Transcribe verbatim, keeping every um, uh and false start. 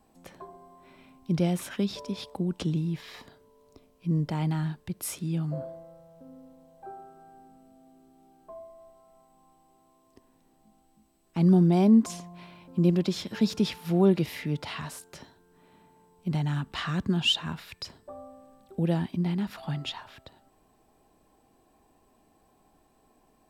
in der es richtig gut lief in deiner Beziehung. Ein Moment, in dem du dich richtig wohl gefühlt hast, in deiner Partnerschaft oder in deiner Freundschaft.